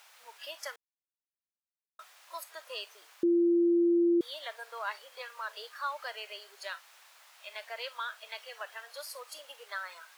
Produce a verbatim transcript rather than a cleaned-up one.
मूंखे कुफ़्त थिए थी, ईअं लॻंदो आहे ॼण मां ॾेखाव करे रही हुजां, इन करे मां इन खे वठण जो सोचींदी बि न आहियां।